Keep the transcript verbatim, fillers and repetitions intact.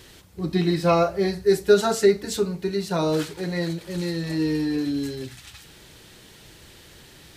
Utiliza, es, estos aceites son utilizados en el, en el